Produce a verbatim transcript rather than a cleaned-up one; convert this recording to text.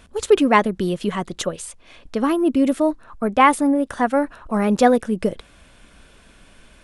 Which would you rather be if you had the choice? Divinely beautiful, or dazzlingly clever, or angelically good?